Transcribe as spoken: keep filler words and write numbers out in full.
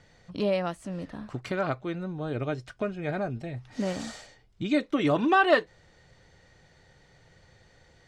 예, 맞습니다. 국회가 갖고 있는 뭐 여러 가지 특권 중에 하나인데 네. 이게 또 연말에